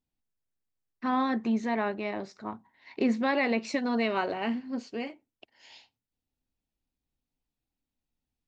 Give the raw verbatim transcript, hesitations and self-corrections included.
हाँ, टीजर आ गया है उसका। इस बार इलेक्शन होने वाला है उसमें।